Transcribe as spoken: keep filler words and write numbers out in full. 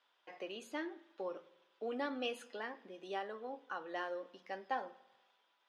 caracterizan por una mezcla de diálogo hablado y cantado.